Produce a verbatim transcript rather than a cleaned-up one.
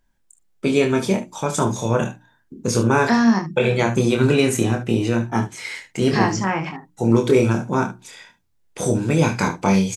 ไปเรียนมาแค่คอร์สสองคอร์สอะแต่ส่วนมากอ่ปาริญญาตรีมันก็เรียนสี่ห้าปีใช่ไหมอ่ะทีนี้ผมค่ะใช่ค่ะผมรู้ตัวเองแล้วว่าผมไม่อยากกลับไป